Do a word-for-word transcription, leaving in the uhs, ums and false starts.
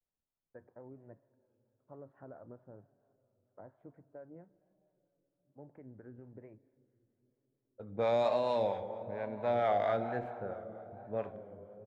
لك قوي انك تخلص حلقة مثلا وعايز تشوف التانية. ممكن بريزون بريك. ده اه يعني ده على الليستة برضه.